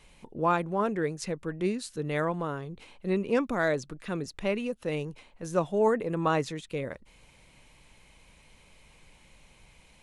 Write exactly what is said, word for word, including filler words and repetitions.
Wide wanderings have produced the narrow mind, and an empire has become as petty a thing as the hoard in a miser's garret.